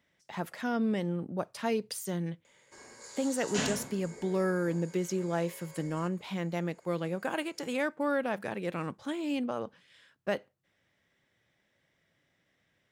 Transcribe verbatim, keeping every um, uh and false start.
have come and what types and things that would just be a blur in the busy life of the non-pandemic world. Like, I've got to get to the airport. I've got to get on a plane, blah, blah. But